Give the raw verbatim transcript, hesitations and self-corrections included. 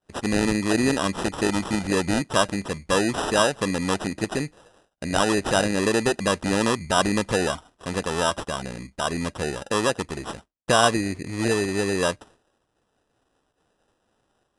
It's the main ingredient on six eighty C G O B, talking to Bo Shell from the Merchant Kitchen. And now we're chatting a little bit about the owner, Bobby Mottola. Sounds like a rock star name, Bobby Mottola, or a record producer. Bobby really, really loved